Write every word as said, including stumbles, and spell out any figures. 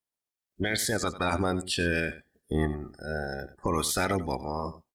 مرسی ازت بهمن که این پروسه رو با ما